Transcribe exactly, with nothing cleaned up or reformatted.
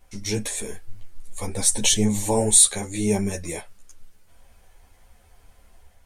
brzytwy, fantastycznie wąska via media.